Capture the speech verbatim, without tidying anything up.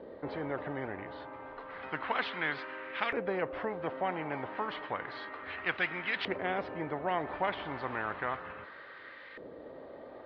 in their communities. The question is, how did they approve the funding in the first place? If they can get you asking the wrong questions, America,